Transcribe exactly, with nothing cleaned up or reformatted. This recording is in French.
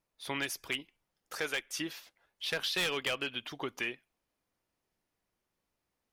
Son esprit, très actif, cherchait et regardait de tous côtés.